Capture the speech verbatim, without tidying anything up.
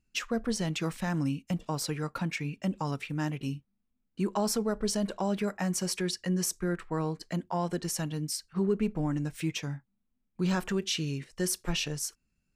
which represent your family and also your country and all of humanity. You also represent all your ancestors in the spirit world and all the descendants who will be born in the future. We have to achieve this precious,